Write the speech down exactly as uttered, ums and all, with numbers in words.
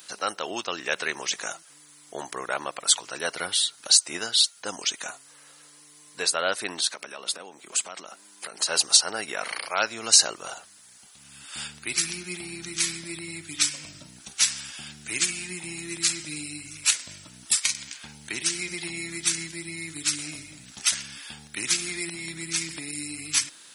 setanta-u del Lletra i Música, un programa per escoltar lletres vestides de música. Des d'ara fins cap allà a les deu amb qui us parla, Francesc Massana i a Ràdio La Selva.